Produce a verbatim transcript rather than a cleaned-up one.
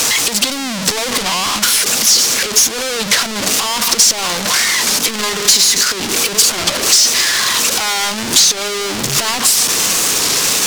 is getting broken off. It's, it's literally coming off the cell in order to secrete its products. Um, so that's